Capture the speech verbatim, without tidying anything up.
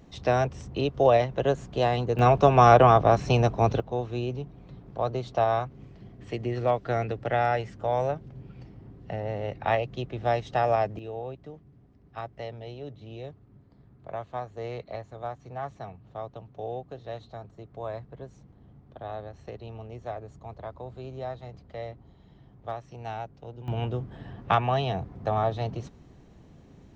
Gestantes e puérperas que ainda não tomaram a vacina contra a Covid podem estar se deslocando para a escola. É, a equipe vai estar lá de oito até meio-dia para fazer essa vacinação. Faltam poucas gestantes e puérperas para serem imunizadas contra a Covid e a gente quer vacinar todo mundo amanhã. Então a gente